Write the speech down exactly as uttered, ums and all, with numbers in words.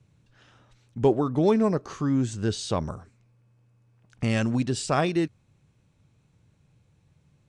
But we're going on a cruise this summer, and we decided